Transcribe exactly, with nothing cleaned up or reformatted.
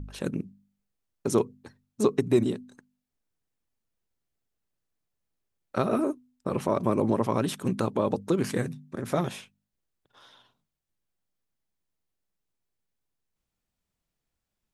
عشان ازق زق الدنيا. اه رفع، ما لو ما رفعليش كنت هبقى بطبخ يعني، ما ينفعش.